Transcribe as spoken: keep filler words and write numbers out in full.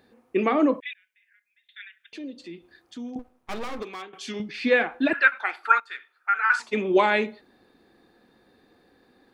In my own opinion, they have missed an opportunity to allow the man to share. Let them confront him and ask him why